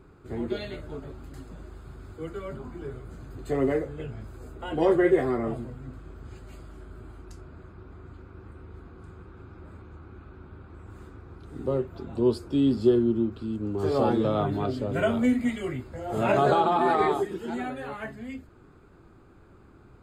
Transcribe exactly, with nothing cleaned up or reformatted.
चलो बैठ, बहुत बैठे हाँ आराम से। बट दोस्ती जयवीरू की माशाल्लाह माशाल्लाह, धर्मवीर की जोड़ी दुनिया में आठवीं